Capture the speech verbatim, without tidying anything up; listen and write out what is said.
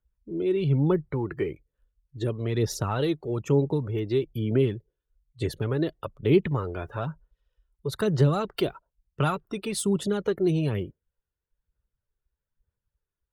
मेरी हिम्मत टूट गई जब मेरे सारे कोचों को भेजे ईमेल, जिसमें मैंने अपडेट माँगा था, उसका जवाब क्या, प्राप्ति की सूचना तक नहीं आई।